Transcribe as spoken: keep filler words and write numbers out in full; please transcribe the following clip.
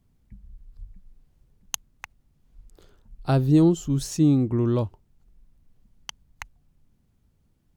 Avião susi nglulo.